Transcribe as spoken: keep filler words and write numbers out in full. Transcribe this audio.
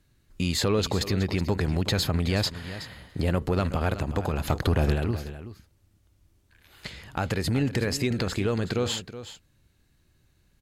Y solo es cuestión de tiempo que muchas familias ya no puedan pagar tampoco la factura de la luz. A tres mil trescientos kilómetros